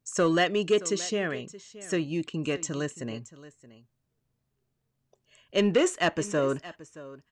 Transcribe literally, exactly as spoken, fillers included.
So let me get to sharing so you can get to listening. In this episode,